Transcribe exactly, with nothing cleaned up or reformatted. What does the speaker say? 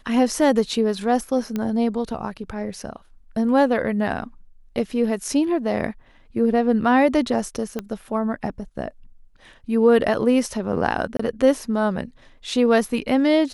I have said that she was restless and unable to occupy herself, and whether or no, if you had seen her there, you would have admired the justice of the former epithet. You would at least have allowed that at this moment she was the image